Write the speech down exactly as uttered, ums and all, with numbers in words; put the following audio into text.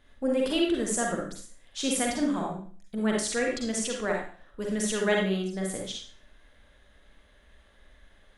When they came to the suburbs, she sent him home and went straight to Mister Brett with Mister Redmane's message.